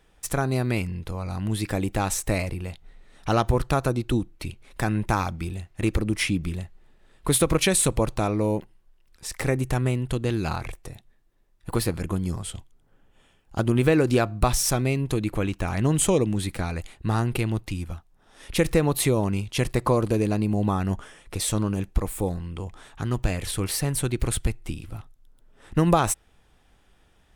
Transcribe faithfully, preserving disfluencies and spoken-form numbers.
straneamento alla musicalità sterile, alla portata di tutti, cantabile, riproducibile. Questo processo porta allo screditamento dell'arte, e questo è vergognoso, ad un livello di abbassamento di qualità, e non solo musicale, ma anche emotiva. Certe emozioni, certe corde dell'animo umano, che sono nel profondo, hanno perso il senso di prospettiva. Non basta